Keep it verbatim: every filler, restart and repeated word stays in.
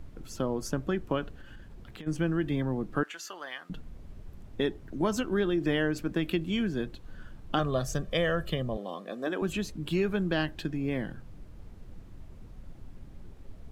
So simply put, a kinsman redeemer would purchase a land. It wasn't really theirs, but they could use it unless an heir came along, and then it was just given back to the heir.